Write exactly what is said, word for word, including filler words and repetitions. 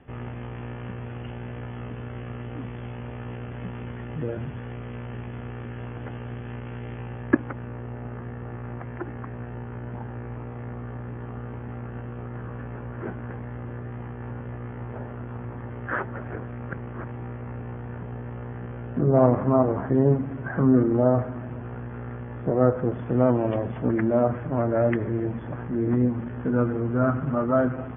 Yeah. بسم الله الرحمن الرحيم. الحمد لله والصلاة والسلام على رسول الله وعلى آله وصحبه واهتدى بهداه. ما بعد